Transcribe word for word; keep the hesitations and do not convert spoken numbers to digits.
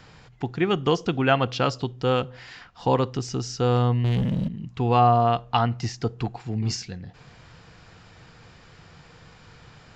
покриват доста голяма част от а, хората с а, това антистатукво мислене.